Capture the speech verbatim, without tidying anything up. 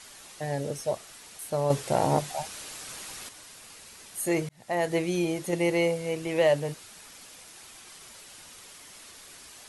Eh, lo so, stavolta sì, eh, devi tenere il livello.